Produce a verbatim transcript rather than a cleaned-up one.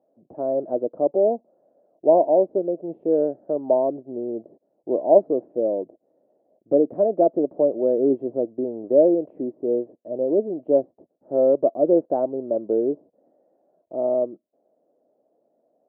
time as a couple, while also making sure her mom's needs were also filled. But it kind of got to the point where it was just like being very intrusive, and it wasn't just her, but other family members. Um,